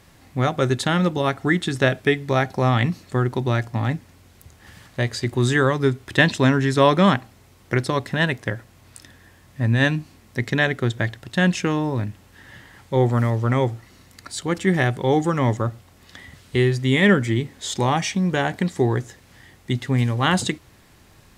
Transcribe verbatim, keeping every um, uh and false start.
Well, by the time the block reaches that big black line, vertical black line, x equals zero, the potential energy is all gone. But it's all kinetic there. And then the kinetic goes back to potential and over and over and over. So what you have over and over is the energy sloshing back and forth between elastic